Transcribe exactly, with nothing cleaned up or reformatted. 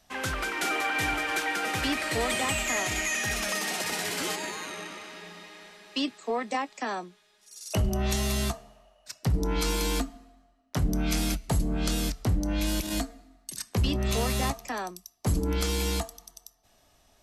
beatport dot com beatport dot com beatport dot com